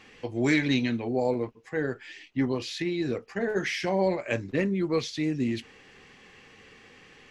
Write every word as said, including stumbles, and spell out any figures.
of wailing in the wall of prayer, you will see the prayer shawl, and then you will see these